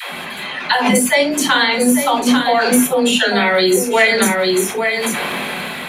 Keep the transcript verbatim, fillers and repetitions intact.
At the same time, some foreign functionaries weren't